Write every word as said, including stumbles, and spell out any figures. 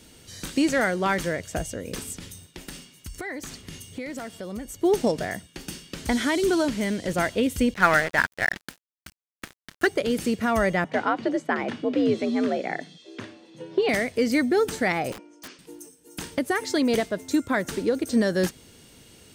These are our larger accessories. First, here's our filament spool holder. And hiding below him is our A C power adapter. Put the A C power adapter off to the side. We'll be using him later. Here is your build tray. It's actually made up of two parts, but you'll get to know those